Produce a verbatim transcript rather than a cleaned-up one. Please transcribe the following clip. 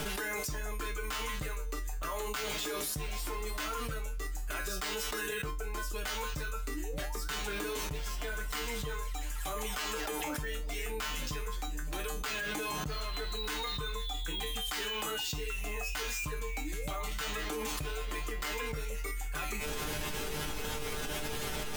Around town, baby, mama yelling. I don't want your seeds from your watermelon. I just wanna split it open, that's what I'ma tell her. Got these people little bitches, gotta keep me yelling. Find me in the open crib, getting to be chillin'. With a bad little dog ripping in my belly. And if you feel my shit, hands to the ceiling. Find me in the room club, make it rain, baby. I be